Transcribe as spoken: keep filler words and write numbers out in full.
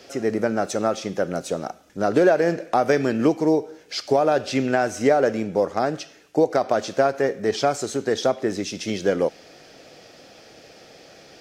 de nivel național și internațional. În al doilea rând, avem în lucru școala gimnazială din Borhanci cu o capacitate de șase sute șaptezeci și cinci de locuri.